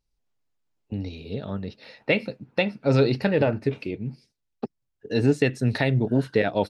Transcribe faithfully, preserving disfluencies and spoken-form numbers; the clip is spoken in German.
Nee, auch nicht. Denk, denk, also ich kann dir da einen Tipp geben. Es ist jetzt in keinem Beruf, der auf